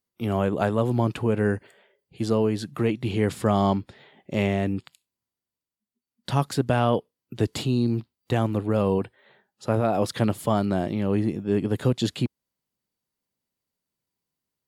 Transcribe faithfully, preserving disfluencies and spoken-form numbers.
you know, I, I love him on Twitter. He's always great to hear from and talks about the team down the road. So I thought that was kind of fun that, you know, the, the coaches keep